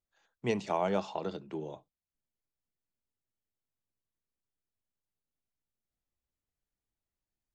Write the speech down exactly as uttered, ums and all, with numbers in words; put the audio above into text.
面条儿要好的很多。